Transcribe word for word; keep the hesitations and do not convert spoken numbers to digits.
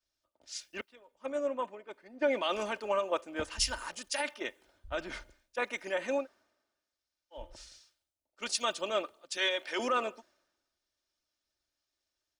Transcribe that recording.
이렇게 화면으로만 보니까 굉장히 많은 활동을 한 것 같은데요. 사실은 아주 짧게, 아주 짧게 그냥 행운. 어, 그렇지만 저는 제 배우라는 꿈